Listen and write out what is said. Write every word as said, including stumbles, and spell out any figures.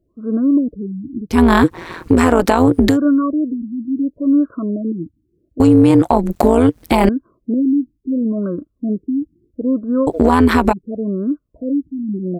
बिथाङा भारताव दोरोङारि देरहागिरिफोरनि सन्मानाव उइमेन अफ गोल्ड एन्ड मेनि स्टिल मुङै मोनसे रेडिअ' वान हाबाफारिनि फारि खालामदोंमोन।